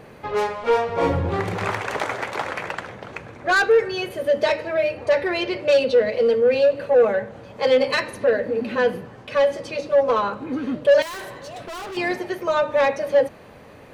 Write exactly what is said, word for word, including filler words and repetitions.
Robert Meese is a decorated major in the Marine Corps and an expert in constitutional law. The last twelve years of his law practice has